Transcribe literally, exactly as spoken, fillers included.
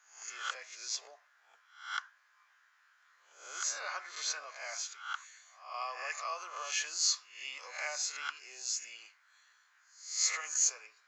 the effect visible. Uh, this is at one hundred percent opacity. Uh, like other brushes, the opacity is the strength setting.